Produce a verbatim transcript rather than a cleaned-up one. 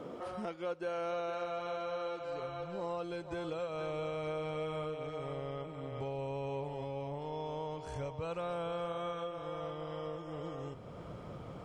فقط از حال دلم با خبرم